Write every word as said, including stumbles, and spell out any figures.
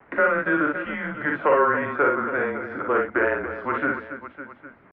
kind of did a few guitar-y type of things, like bends, which is